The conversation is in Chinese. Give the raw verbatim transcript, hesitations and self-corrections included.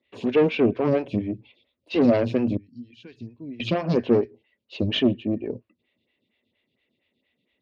福州市公安局静安分局以涉嫌故意伤害罪刑事拘留。